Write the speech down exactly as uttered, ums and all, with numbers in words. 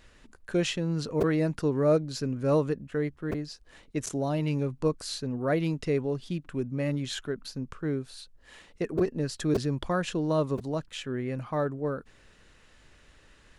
cushions, oriental rugs, and velvet draperies, its lining of books and writing table heaped with manuscripts and proofs. It witnessed to his impartial love of luxury and hard work.